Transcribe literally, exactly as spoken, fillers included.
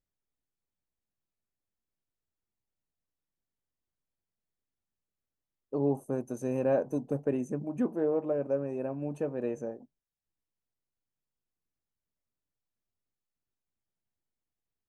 Uf, entonces era, tu, tu experiencia es mucho peor, la verdad, me diera mucha pereza.